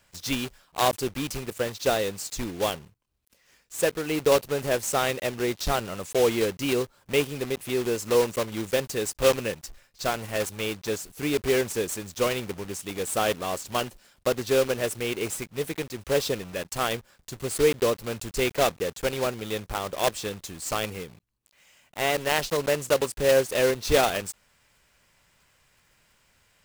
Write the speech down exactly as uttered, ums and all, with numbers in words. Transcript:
G after beating the French giants two one. Separately, Dortmund have signed Emre Can on a four-year deal, making the midfielder's loan from Juventus permanent. Can has made just three appearances since joining the Bundesliga side last month, but the German has made a significant impression in that time to persuade Dortmund to take up their twenty-one million pound option to sign him. And national men's doubles pairs Aaron Chia and